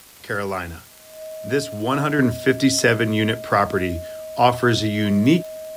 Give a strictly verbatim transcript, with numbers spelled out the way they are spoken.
Carolina. This one hundred fifty-seven unit property offers a unique